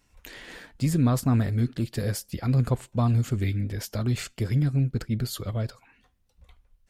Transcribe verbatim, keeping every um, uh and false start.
Diese Maßnahme ermöglichte es, die anderen Kopfbahnhöfe wegen des dadurch geringeren Betriebes zu erweitern.